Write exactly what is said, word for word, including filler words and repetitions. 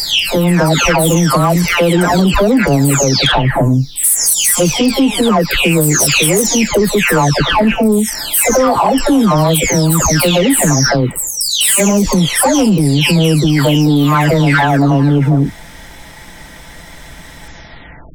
saying that providing jobs for the unemployed during the Great Depression. The C C C has created recreation spaces throughout the country, but they are also involved in conservation efforts. The nineteen seventies may be when the modern environmental movement